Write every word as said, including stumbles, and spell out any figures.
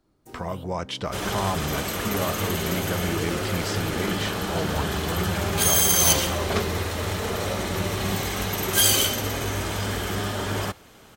prog watch dot com, that's P R O G W A T C H, all one word, dot com.